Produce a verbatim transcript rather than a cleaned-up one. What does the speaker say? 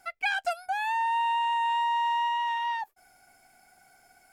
I got them both!